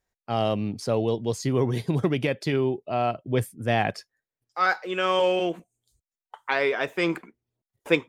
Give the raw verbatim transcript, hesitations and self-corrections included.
Um, so we'll we'll see where we where we get to uh, with that. Uh, you know, I I think I think